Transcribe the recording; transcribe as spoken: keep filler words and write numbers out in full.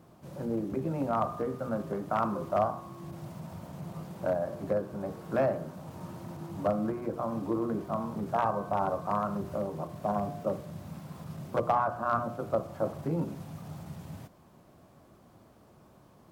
In the beginning of Chaitanya Chaitamrita, uh, it has been explained, Vandeham Gurunisham Itavatarakanisha Bhaktansha Prakashansha Tat Shaktim.